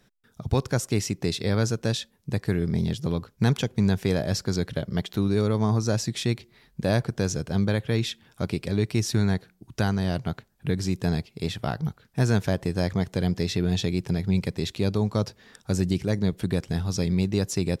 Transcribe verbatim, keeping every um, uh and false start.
A podcast készítés élvezetes, de körülményes dolog. Nem csak mindenféle eszközökre meg stúdióra van hozzá szükség, de elkötelezett emberekre is, akik előkészülnek, utána járnak, rögzítenek és vágnak. Ezen feltételek megteremtésében segítenek minket és kiadónkat, az egyik legnagyobb független hazai médiacéget,